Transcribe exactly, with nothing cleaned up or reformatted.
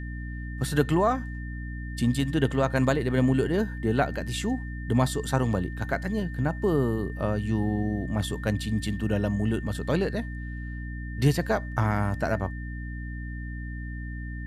Lepas tu dia keluar, cincin tu dia keluarkan balik daripada mulut dia. Dia lap kat tisu, dia masuk sarung balik. Kakak tanya, kenapa uh, you masukkan cincin tu dalam mulut masuk toilet eh? Dia cakap, ah, tak ada apa-apa.